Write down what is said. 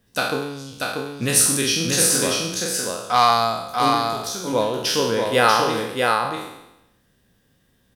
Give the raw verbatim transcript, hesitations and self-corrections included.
neskutečný přesile. A, a potřeboval člověk, já bych, já bych